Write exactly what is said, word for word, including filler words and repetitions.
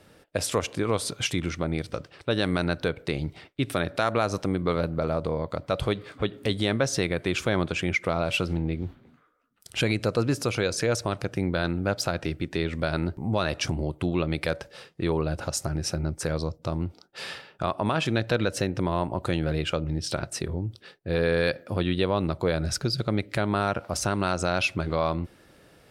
Ezt rossz, rossz stílusban írtad. Legyen benne több tény. Itt van egy táblázat, amiből vedd bele a dolgokat. Tehát, hogy, hogy egy ilyen beszélgetés, folyamatos instruálás az mindig segít. Tehát az biztos, hogy a sales marketingben, website építésben van egy csomó tool, amiket jól lehet használni, szerintem célzottan. A, a másik nagy terület szerintem a, a könyvelés adminisztráció. Hogy ugye vannak olyan eszközök, amikkel már a számlázás, meg a